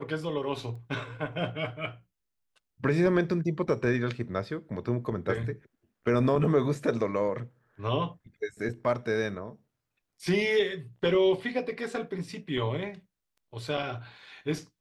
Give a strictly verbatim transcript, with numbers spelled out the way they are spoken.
porque es doloroso. Precisamente un tiempo traté de ir al gimnasio, como tú me Sí. comentaste, pero no, no me gusta el dolor. ¿No? Es, es parte de, ¿no? Sí, pero fíjate que es al principio, ¿eh? O sea, es